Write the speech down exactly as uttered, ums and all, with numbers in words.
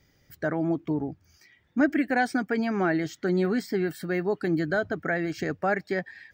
второму туру. Мы прекрасно понимали, что не выставив своего кандидата, правящая партия